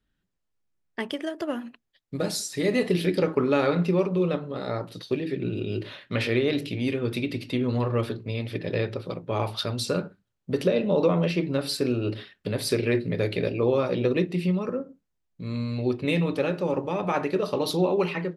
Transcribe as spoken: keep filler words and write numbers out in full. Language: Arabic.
اكيد لا طبعا. بس هي ديت الفكرة كلها. وانت برضو لما بتدخلي في المشاريع الكبيرة وتيجي تكتبي مرة في اتنين في تلاتة في أربعة في خمسة، بتلاقي الموضوع ماشي بنفس ال... بنفس الريتم ده كده، اللي هو اللي غلطتي فيه مرة مم، واتنين وتلاتة وأربعة، بعد كده خلاص هو أول حاجة